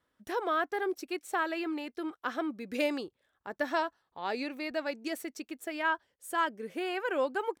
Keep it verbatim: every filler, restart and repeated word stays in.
वृद्धमातरं चिकित्सालयं नेतुम् अहं बिभेमि, अतः आयुर्वेदवैद्यस्य चिकित्सया सा गृहे एव रोगमुक्ता।